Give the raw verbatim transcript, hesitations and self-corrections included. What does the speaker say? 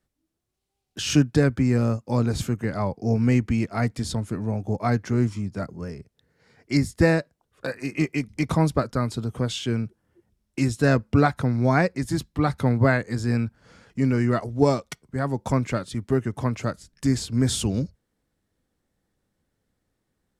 should there be a, oh, let's figure it out, or maybe I did something wrong, or I drove you that way? Is there, it, it, it comes back down to the question, is there black and white? Is this black and white as in, you know, you're at work, we have a contract, you broke a contract, dismissal,